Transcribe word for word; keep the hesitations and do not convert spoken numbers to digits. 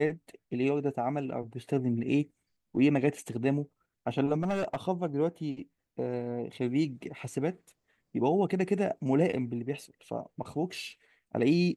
الاي اي ده اتعمل او بيستخدم لايه، وايه مجالات استخدامه، عشان لما انا اخرج دلوقتي آه، خريج حاسبات، يبقى هو كده كده ملائم باللي بيحصل، فما اخرجش الاقيه